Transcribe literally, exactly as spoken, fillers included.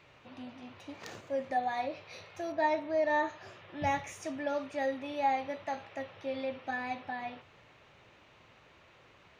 दी दी थी वो दवाई। तो गाइस मेरा नेक्स्ट ब्लॉग जल्दी आएगा, तब तक के लिए बाय बाय।